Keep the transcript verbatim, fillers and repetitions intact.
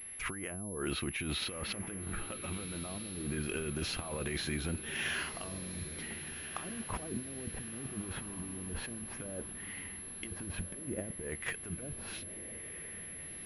three hours, which is uh, something of an anomaly this, uh, this holiday season. Um, I don't quite know what to make of this movie in the sense that it's this big epic. The best